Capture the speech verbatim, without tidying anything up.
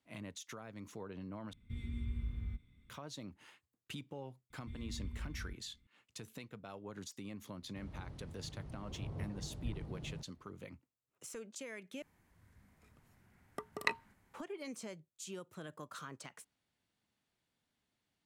and it's driving forward an enormous, causing people, companies, and countries to think about what is the influence and impact of this technology and the speed at which it's improving. So, Jared, give, put it into geopolitical context.